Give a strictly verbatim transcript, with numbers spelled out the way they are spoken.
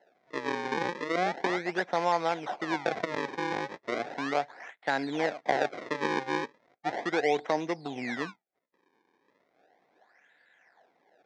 Bu da tamamen işte bir aslında kendime bir sürü ortamda bulundum.